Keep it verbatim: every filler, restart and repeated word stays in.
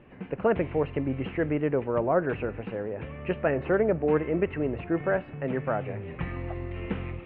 The clamping force can be distributed over a larger surface area, just by inserting a board in between the screw press and your project.